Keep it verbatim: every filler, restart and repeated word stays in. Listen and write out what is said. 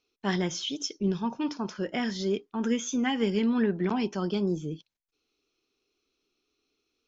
Par la suite, une rencontre entre Hergé, André Sinave et Raymond Leblanc est organisée.